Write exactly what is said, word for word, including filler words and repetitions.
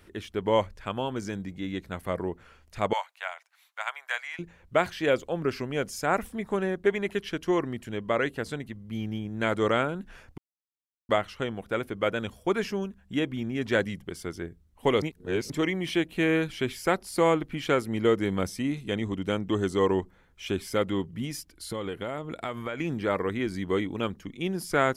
اشتباه تمام زندگی یک نفر رو تباه کرد. به همین دلیل بخشی از عمرش رو میاد صرف میکنه ببینه که چطور میتونه برای کسانی که بینی ندارن بخش‌های مختلف بدن خودشون یه بینی جدید بسازه. خلاص اینطوری میشه که ششصد سال پیش از میلاد مسیح، یعنی حدوداً دو هزار و ششصد و بیست سال قبل، اولین جراحی زیبایی، اونم تو این سطح،